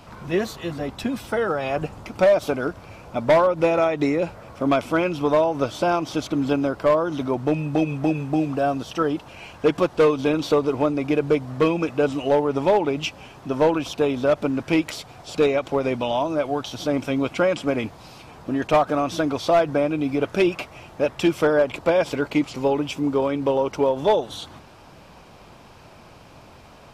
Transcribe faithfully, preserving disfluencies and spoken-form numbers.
This is a two farad capacitor. I borrowed that idea for my friends with all the sound systems in their cars to go boom, boom, boom, boom down the street. They put those in so that when they get a big boom, it doesn't lower the voltage. The voltage stays up and the peaks stay up where they belong. That works the same thing with transmitting. When you're talking on single sideband and you get a peak, that two farad capacitor keeps the voltage from going below twelve volts.